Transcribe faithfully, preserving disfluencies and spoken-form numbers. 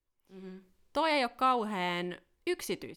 Mm-hmm. Toi ei ole kauhean yksityistä